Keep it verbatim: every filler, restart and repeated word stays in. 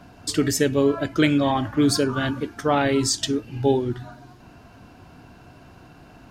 to disable a Klingon cruiser when it tries to board.